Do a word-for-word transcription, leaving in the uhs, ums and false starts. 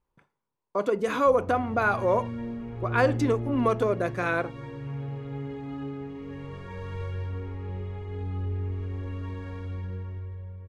oto jahowo Tamba o ko altine ummoto Dakar